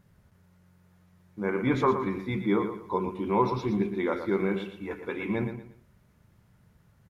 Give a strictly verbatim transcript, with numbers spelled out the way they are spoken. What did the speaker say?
Nervioso al principio, continuó sus investigaciones y experimentos.